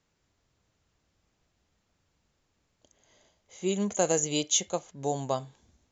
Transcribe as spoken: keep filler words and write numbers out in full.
фильм про разведчиков бомба